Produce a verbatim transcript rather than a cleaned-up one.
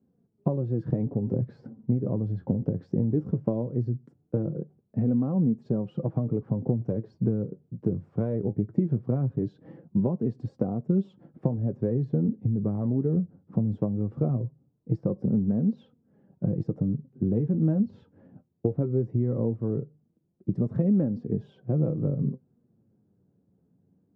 alles is geen context. Niet alles is context. In dit geval is het uh, helemaal niet zelfs afhankelijk van context. De, de vrij objectieve vraag is, wat is de status van het wezen in de baarmoeder van een zwangere vrouw? Is dat een mens? Uh, is dat een levend mens? Of hebben we het hier over iets wat geen mens is? Hebben we...